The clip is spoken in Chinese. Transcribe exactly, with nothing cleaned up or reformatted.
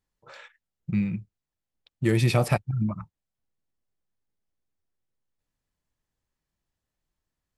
嗯，有一些小彩蛋吧。